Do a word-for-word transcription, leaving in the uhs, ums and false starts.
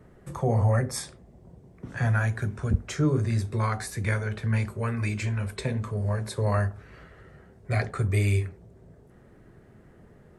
cohorts, and I could put two of these blocks together to make one legion of ten cohorts, or that could be